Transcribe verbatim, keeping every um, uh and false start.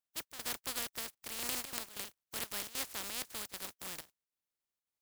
ഈ പകർപ്പുകൾക്ക് സ്ക്രീനിന്റെ മുകളിൽ ഒരു വലിയ സമയസൂചകം ഉണ്ട്.